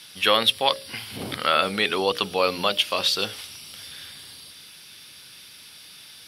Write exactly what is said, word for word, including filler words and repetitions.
JonSpot uh, made the water boil much faster.